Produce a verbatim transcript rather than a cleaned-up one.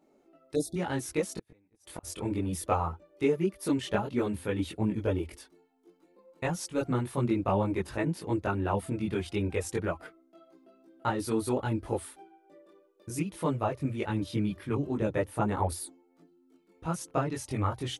Das Bier als Gästefan ist fast ungenießbar, der Weg zum Stadion völlig unüberlegt. Erst wird man von den Bauern getrennt und dann laufen die durch den Gästeblock. Also so ein Puff. Sieht von weitem wie ein Chemieklo oder Bettpfanne aus. Passt beides thematisch